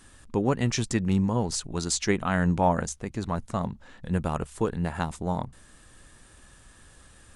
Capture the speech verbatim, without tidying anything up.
But what interested me most was a straight iron bar as thick as my thumb and about a foot and a half long.